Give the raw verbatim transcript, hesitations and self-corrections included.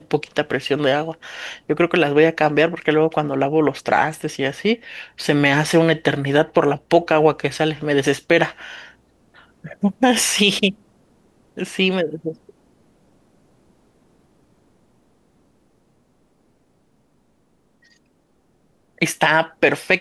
poquita presión de agua. Yo creo que las voy a cambiar porque luego cuando lavo los trastes y así, se me hace una eternidad por la poca agua que sale. Me desespera. Sí, sí, me desespera. Está perfecto.